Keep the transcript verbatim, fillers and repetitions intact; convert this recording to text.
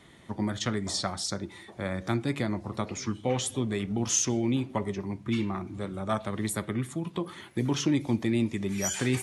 commerciale di Sassari, eh, tant'è che hanno portato sul posto dei borsoni qualche giorno prima della data prevista per il furto, dei borsoni contenenti degli attrezzi